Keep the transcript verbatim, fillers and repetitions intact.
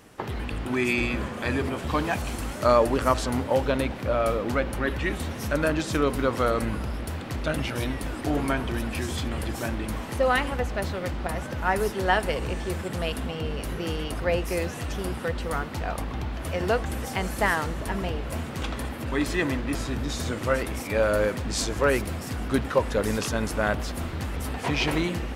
with a little bit of cognac. Uh, we have some organic uh, red grape juice, and then just a little bit of um, tangerine or mandarin juice, you know, depending. So I have a special request. I would love it if you could make me the Grey Goose tea for Toronto. It looks and sounds amazing. Well, you see, I mean, this this is a very uh, this is a very good cocktail in the sense that visually